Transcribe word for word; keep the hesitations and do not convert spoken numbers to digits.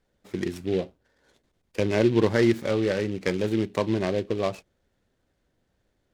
في الأسبوع. كان قلبه رهيف أوي يا عيني، كان لازم يتطمن عليّا كل عشر